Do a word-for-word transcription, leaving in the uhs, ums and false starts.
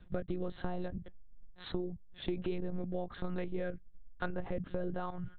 but he was silent. So she gave him a box on the ear, and the head fell down.